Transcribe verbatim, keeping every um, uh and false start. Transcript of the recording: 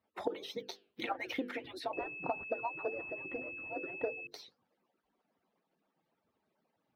Prolifique, il en écrit plus d'une centaine, principalement pour des séries télé très britanniques.